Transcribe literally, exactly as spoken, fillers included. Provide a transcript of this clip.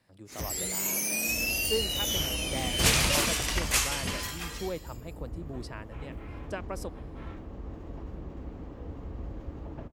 อยู่ตลอดเวลาซึ่งถ้าเป็นสีแดงเขาจะเชื่อกันว่าจะยิ่งช่วยทำให้คนที่บูชานั้นเนี่ยจะประสบ